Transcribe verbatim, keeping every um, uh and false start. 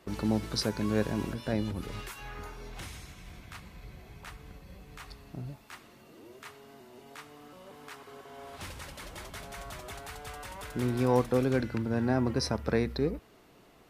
നമുക്ക് മുപ്പത് സെക്കൻഡ് വരെ നമുക്ക് ടൈം കൊണ്ടുപോകാം. ഈ ഓട്ടോയിൽ കിടക്കുമ്പോൾ തന്നെ നമുക്ക് സെപ്പറേറ്റ്